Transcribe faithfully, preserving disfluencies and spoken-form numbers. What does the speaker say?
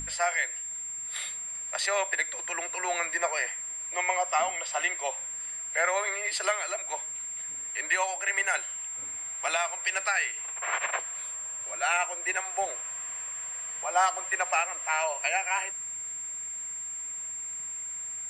sa akin. Kasi oh, pinagtutulong-tulungan din ako eh ng mga taong nasaling ko. Pero yung isa lang alam ko, hindi ako kriminal. Wala akong pinatay. Wala akong dinambong. Wala akong tinapangan tao. Kaya kahit